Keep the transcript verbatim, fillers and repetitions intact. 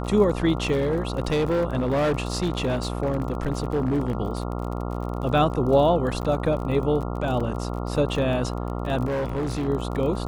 Two or three chairs, a table, and a large sea chest formed the principal movables. About the wall were stuck-up naval ballads, such as Admiral Hosier's Ghost,